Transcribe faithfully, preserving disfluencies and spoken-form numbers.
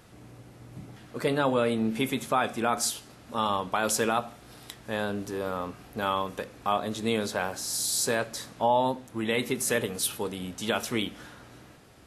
Okay, now we're in P fifty-five Deluxe uh, bio setup, and uh, now the, our engineers have set all related settings for the D D R three